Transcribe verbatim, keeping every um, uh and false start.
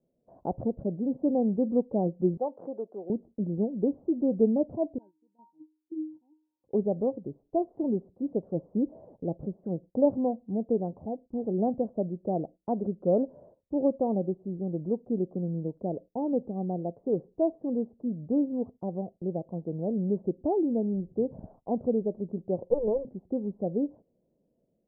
Après près d'une semaine de blocage des entrées d'autoroute, ils ont décidé de mettre en place des barrages aux abords des stations de ski. Cette fois-ci, la pression est clairement montée d'un cran pour l'intersyndicale agricole. Pour autant, la décision de bloquer l'économie locale en mettant à mal l'accès aux stations de ski deux jours avant les vacances de Noël ne fait pas l'unanimité entre les agriculteurs eux-mêmes, puisque vous savez,